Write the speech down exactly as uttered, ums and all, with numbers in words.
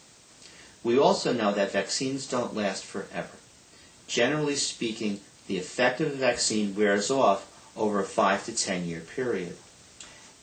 We also know that vaccines don't last forever. Generally speaking, the effect of the vaccine wears off over a five to ten year period.